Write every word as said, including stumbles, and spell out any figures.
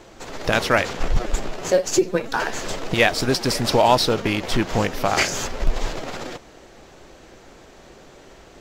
That's right. So it's two point five. Yeah, so this distance will also be two point five.